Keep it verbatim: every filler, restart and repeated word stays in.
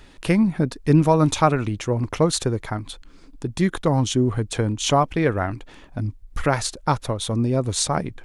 King had involuntarily drawn close to the Count. The Duc d'Anjou had turned sharply around and pressed Athos on the other side.